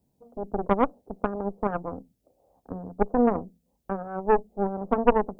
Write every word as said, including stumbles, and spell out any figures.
руководство самое слабое. Почему? Ведь на самом деле это